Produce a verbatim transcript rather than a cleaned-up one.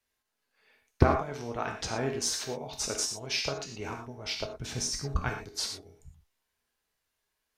Dabei wurde ein Teil des Vororts als Neustadt in die Hamburger Stadtbefestigung einbezogen.